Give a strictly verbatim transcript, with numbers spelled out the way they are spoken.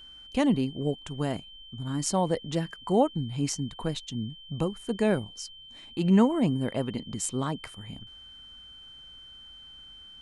Kennedy walked away, but I saw that Jack Gordon hastened to question both the girls, ignoring their evident dislike for him.